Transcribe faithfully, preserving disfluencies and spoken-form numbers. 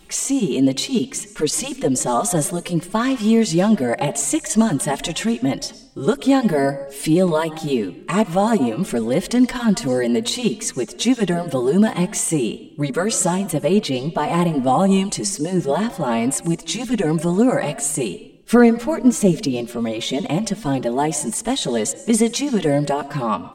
C in the cheeks perceive themselves as looking five years younger at six months after treatment. Look younger, feel like you. Add volume for lift and contour in the cheeks with Juvederm Voluma X C. Reverse signs of aging by adding volume to smooth laugh lines with Juvederm Volure X C. For important safety information and to find a licensed specialist, visit Juvederm dot com.